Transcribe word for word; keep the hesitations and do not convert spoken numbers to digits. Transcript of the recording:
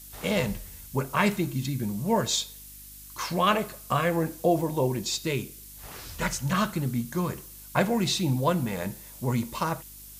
And what I think is even worse, chronic iron overloaded state. That's not going to be good. I've already seen one man where he popped